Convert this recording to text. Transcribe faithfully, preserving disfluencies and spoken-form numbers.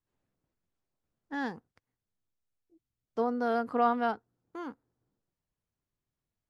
응. 너는 그러면, 응.